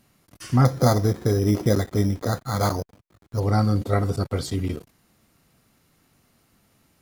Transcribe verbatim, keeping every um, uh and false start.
Más tarde se dirige a la Clínica Arago, logrando entrar desapercibido.